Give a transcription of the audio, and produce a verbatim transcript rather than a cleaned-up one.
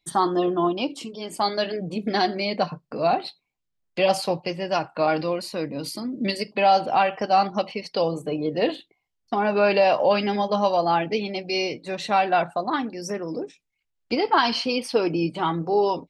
insanların oynayıp. Çünkü insanların dinlenmeye de hakkı var. Biraz sohbete de hakkı var, doğru söylüyorsun. Müzik biraz arkadan hafif dozda gelir. Sonra böyle oynamalı havalarda yine bir coşarlar falan, güzel olur. Bir de ben şeyi söyleyeceğim. Bu